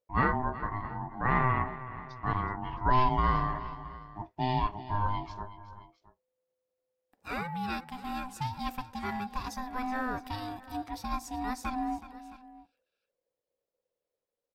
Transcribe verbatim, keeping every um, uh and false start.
Ah, mira, que le enseñé efectivamente esos buenos que incluso así no hacen